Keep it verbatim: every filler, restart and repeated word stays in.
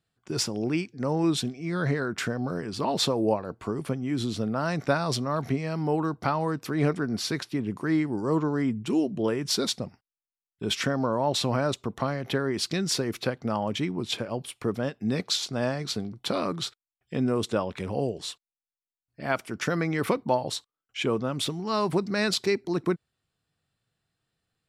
This elite nose and ear hair trimmer is also waterproof and uses a nine thousand R P M motor-powered three hundred sixty degree rotary dual-blade system. This trimmer also has proprietary skin-safe technology which helps prevent nicks, snags, and tugs in those delicate holes. After trimming your footballs, show them some love with Manscaped Liquid